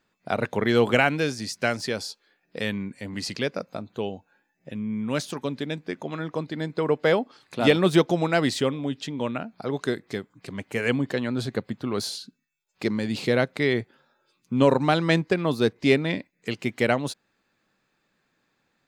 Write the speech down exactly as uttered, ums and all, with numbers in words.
ha recorrido grandes distancias en, en bicicleta, tanto en nuestro continente como en el continente europeo. Claro. Y él nos dio como una visión muy chingona. Algo que, que, que me quedé muy cañón de ese capítulo es que me dijera que normalmente nos detiene el que queramos